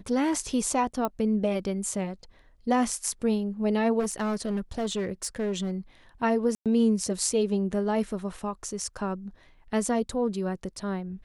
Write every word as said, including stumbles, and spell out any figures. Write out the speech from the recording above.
At last he sat up in bed and said, "Last spring, when I was out on a pleasure excursion, I was the means of saving the life of a fox's cub, as I told you at the time.